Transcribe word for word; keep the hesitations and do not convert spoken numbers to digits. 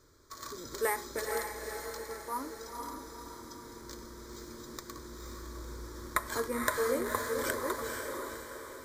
black pepper pepper again pour it.